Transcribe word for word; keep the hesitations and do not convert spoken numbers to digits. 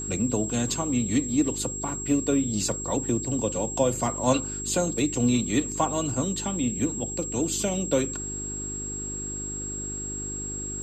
領導嘅參議院以六十八票對二十九票通過咗該法案。相比眾議院，法案響參議院獲得到相對